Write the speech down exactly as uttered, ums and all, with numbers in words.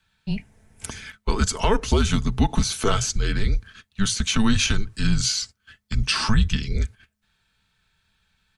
Well, it's our pleasure. The book was fascinating. Your situation is intriguing.